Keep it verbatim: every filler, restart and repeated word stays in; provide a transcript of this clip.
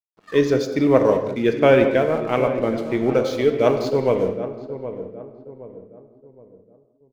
És d'estil barroc i està dedicada a la Transfiguració del Salvador.